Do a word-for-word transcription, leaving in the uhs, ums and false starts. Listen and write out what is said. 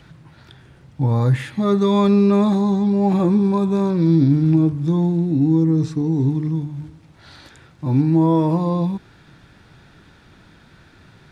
وأشهد أن محمدًا عبده ورسوله أما